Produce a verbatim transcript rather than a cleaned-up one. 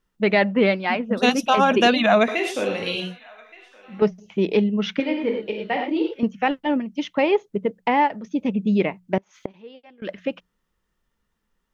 بجد يعني عايزه عشان اقول لك السهر قد ده ايه. بيبقى وحش ولا ايه؟ بصي المشكله ال- البدري، انت فعلا لو ما نمتيش كويس بتبقى بصي تجديره، بس هي الافكت